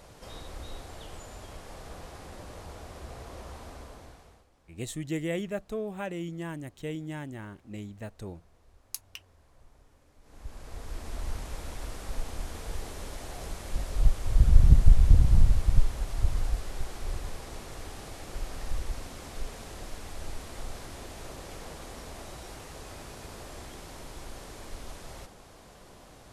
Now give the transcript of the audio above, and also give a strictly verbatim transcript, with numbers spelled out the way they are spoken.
Gĩcunjĩ gĩa ithatũ harĩ inyanya kĩa inyanya nĩ ithatũ.